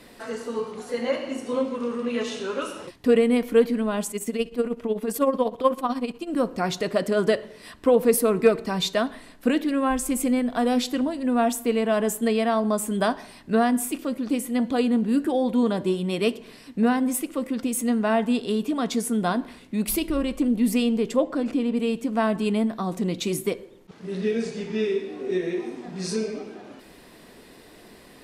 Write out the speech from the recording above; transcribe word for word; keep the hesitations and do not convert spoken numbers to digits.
olduk bu sene. Biz bunun gururunu yaşıyoruz. Törene Fırat Üniversitesi Rektörü Profesör Doktor Fahrettin Göktaş da katıldı. Profesör Göktaş da Fırat Üniversitesi'nin araştırma üniversiteleri arasında yer almasında Mühendislik Fakültesi'nin payının büyük olduğuna değinerek, Mühendislik Fakültesi'nin verdiği eğitim açısından yüksek öğretim düzeyinde çok kaliteli bir eğitim verdiğinin altını çizdi. Bildiğiniz gibi e, bizim